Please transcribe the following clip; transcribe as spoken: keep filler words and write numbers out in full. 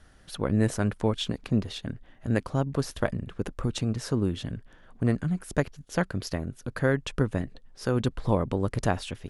were in this unfortunate condition, and the club was threatened with approaching dissolution when an unexpected circumstance occurred to prevent so deplorable a catastrophe.